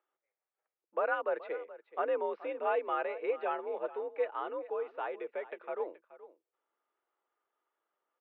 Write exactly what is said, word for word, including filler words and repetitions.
બરાબર છે. અને મોહસિનભાઈ, મારે એ જાણવું હતું કે આનું કોઈ સાઇડ ઇફેક્ટ ખરું?